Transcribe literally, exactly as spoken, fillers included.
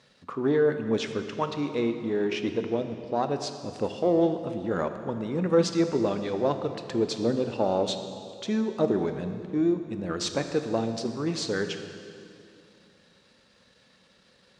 a career in which for twenty-eight years she had won the plaudits of the whole of Europe when the University of Bologna welcomed to its learned halls two other women who, in their respective lines of research,